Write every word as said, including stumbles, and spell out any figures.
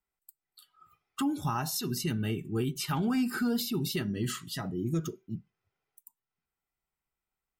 中华绣线梅为蔷薇科绣线梅属下的一个种。